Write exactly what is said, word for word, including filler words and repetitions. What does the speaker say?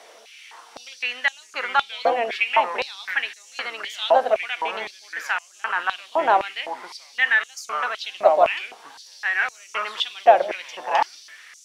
உங்களுக்கு இந்த அளவுக்கு இருந்தா போதும்னு நினைச்சீங்கன்னா அப்படியே ஆஃப் பண்ணிக்கோங்க. இதை நீங்க சாதத்துல கூட அப்படியே நீங்க போட்டு சாப்பிட்டா நல்லா இருக்கும். நான் வந்து இன்னும் நல்லா சுண்ட வச்சுட்டு போறேன். அதனால ஒரு ரெண்டு நிமிஷம் மட்டும் அடுப்புல வச்சிருக்கிறேன்.